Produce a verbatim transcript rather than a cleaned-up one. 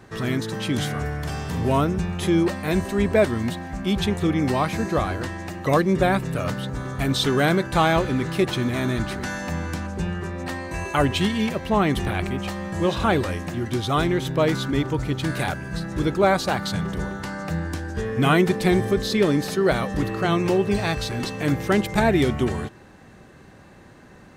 plans to choose from. One, two, and three bedrooms, each including washer-dryer, garden bathtubs, and ceramic tile in the kitchen and entry. Our G E appliance package will highlight your designer spice maple kitchen cabinets with a glass accent door. nine to ten foot ceilings throughout with crown molding accents and French patio doors